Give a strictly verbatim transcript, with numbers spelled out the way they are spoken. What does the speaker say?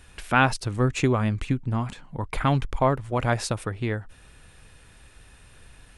Fast to virtue I impute not, or count part of what I suffer here.